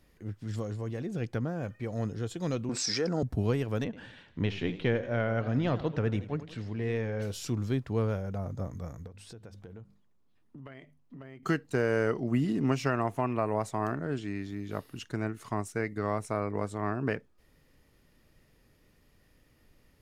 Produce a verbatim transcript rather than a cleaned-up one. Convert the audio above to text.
Je vais, je vais y aller directement. Puis on, je sais qu'on a d'autres sujets, là, on pourra y revenir. Mais je sais que, euh, Ronnie, entre autres, tu avais des points que tu voulais euh, soulever, toi, dans, dans, dans, dans tout cet aspect-là. Ben, ben écoute, euh, oui, moi, je suis un enfant de la loi cent un. Là. J'ai, j'ai, je connais le français grâce à la loi cent un. Ben,